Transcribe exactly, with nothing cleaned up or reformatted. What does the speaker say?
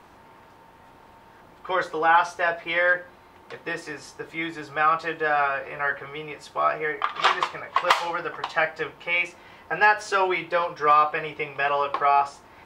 Of course, the last step here, if this is the fuse is mounted uh, in our convenient spot here, you're just going to clip over the protective case, and that's so we don't drop anything metal across